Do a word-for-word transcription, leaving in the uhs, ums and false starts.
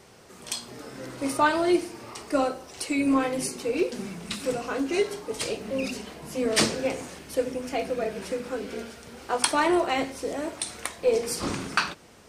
We finally got two minus two for the hundred, which equals zero again. So we can take away the two hundred. Our final answer is